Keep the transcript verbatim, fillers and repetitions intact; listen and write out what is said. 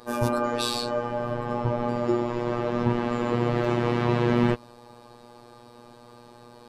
Of course.